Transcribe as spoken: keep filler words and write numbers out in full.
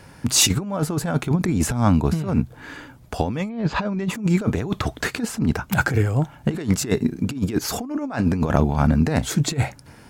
지금 와서 생각해보면 되게 이상한 것은 음. 범행에 사용된 흉기가 매우 독특했습니다. 아, 그래요? 그러니까 이제 이게 손으로 만든 거라고 하는데 수제.